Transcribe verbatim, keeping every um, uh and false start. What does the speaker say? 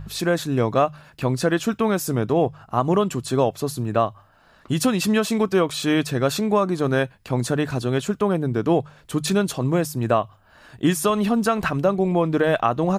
실내실려가 경찰이 출동했음에도 아무런 조치가 없었습니다. 이천이십 년 신고 때 역시 제가 신고하기 전에 경찰이 가정에 출동했는데도 조치는 전무했습니다. 일선 현장 담당 공무원들의 아동